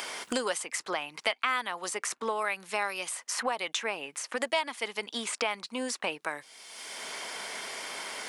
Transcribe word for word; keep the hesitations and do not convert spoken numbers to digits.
Lewis explained that Anna was exploring various sweated trades for the benefit of an East End newspaper.